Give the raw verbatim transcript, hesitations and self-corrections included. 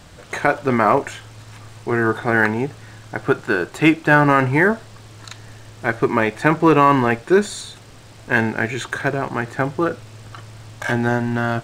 cut them out, whatever color I need. I put the tape down on here. I put my template on like this, and I just cut out my template and then uh,